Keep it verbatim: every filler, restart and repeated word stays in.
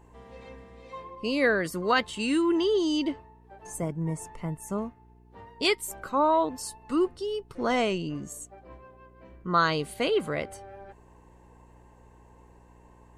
"Here's what you need," said Miss Pencil. "It's called Spooky Plays. My favorite